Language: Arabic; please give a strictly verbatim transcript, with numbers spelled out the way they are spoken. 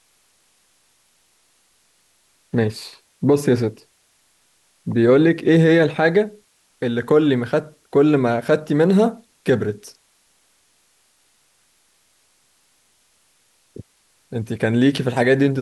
ماشي، بص يا ستي. بيقولك ايه هي الحاجة اللي كل ما خدت كل ما خدتي منها كبرت؟ انت كان ليكي في الحاجات دي، انت